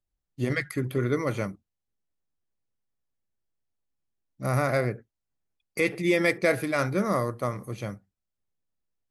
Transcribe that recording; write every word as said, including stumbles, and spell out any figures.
Yemek kültürü değil mi hocam? Aha, evet. Etli yemekler filan değil mi oradan hocam?